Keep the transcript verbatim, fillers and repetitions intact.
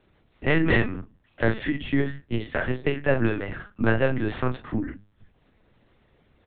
Elle-même, ta future et sa respectable mère, Madame de Sainte-Poule.